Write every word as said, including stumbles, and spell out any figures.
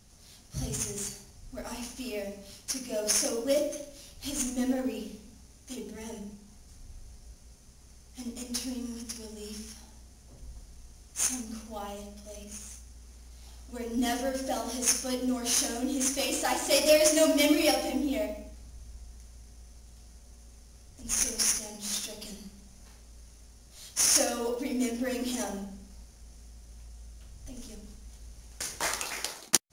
Places where I fear to go, so with his memory they brim. And entering with relief some quiet place, where never fell his foot nor shone his face, I say there is no memory of him here. And so stand stricken, so remembering him.